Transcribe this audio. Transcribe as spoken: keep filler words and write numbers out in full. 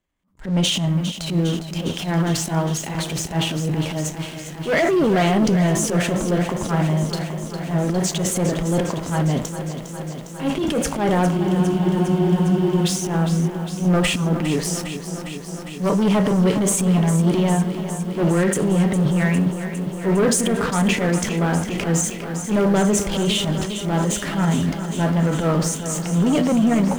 permission to take care of ourselves extra specially, because wherever you land in the social political climate, or let's just say the political climate, I think it's quite obvious um, emotional abuse. What we have been witnessing in our media, the words that we have been hearing, the words that are contrary to love, because, you know, love is patient, love is kind, love never boasts. And we have been hearing